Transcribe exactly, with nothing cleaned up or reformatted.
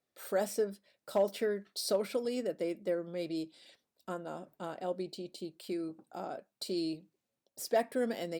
oppressive culture socially, that they, they're maybe on the uh, L G B T Q uh, T spectrum, and they